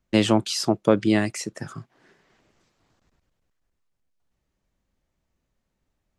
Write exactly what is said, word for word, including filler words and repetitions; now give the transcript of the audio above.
les gens qui sont pas bien, et cetera.